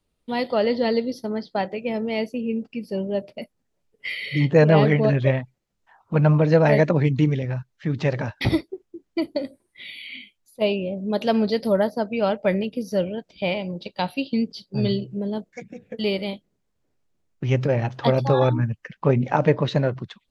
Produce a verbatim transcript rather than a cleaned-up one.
हमारे कॉलेज वाले भी समझ पाते कि हमें ऐसी हिंट की जरूरत है। देते हैं ना, वो यार हिंट बहुत। देते हैं। वो नंबर जब आएगा तो वो हिंट ही मिलेगा फ्यूचर का। सही है, मतलब मुझे थोड़ा सा भी और पढ़ने की जरूरत है, मुझे काफी हिंट मिल हम्म। मतलब ले रहे हैं। ये तो है यार, थोड़ा तो अच्छा। और मेहनत कर। कोई नहीं, आप एक क्वेश्चन और पूछो।